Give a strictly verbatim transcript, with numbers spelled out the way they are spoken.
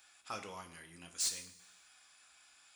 How do I know you never sing?